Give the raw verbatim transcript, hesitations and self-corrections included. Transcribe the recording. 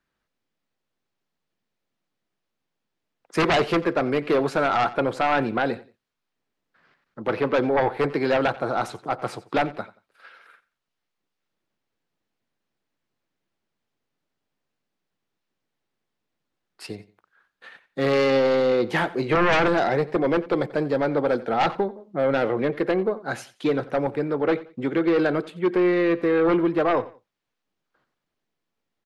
Sí, pues hay gente también que usa, hasta no usaba animales. Por ejemplo, hay mu- gente que le habla hasta a sus, hasta a sus plantas. Sí. Eh, ya, yo ahora en este momento me están llamando para el trabajo, a una reunión que tengo, así que nos estamos viendo por hoy. Yo creo que en la noche yo te, te devuelvo el llamado.